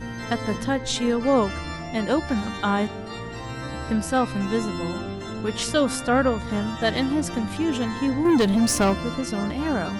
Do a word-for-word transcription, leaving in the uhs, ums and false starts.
At the touch he awoke, and opened up eyes, himself invisible, which so startled him that in his confusion he wounded himself with his own arrow.